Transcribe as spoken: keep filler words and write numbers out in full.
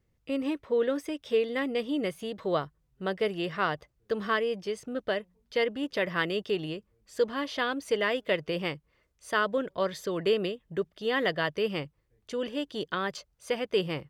इन्हें फूलों से खेलना नहीं नसीब हुआ, मगर ये हाथ तुम्हारे जिस्म पर चर्बी चढ़ाने के लिए सुबह शाम सिलाई करते हैं, साबुन और सोडे में डुबकियाँ लगाते हैं, चूल्हे की आँच सहते हैं।